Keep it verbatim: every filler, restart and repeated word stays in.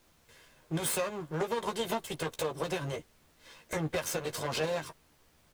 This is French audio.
Nous sommes le vendredi vingt-huit octobre dernier. Une personne étrangère